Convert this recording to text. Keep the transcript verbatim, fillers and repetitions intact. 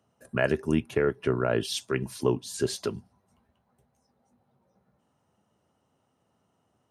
Mathematically characterized spring float system.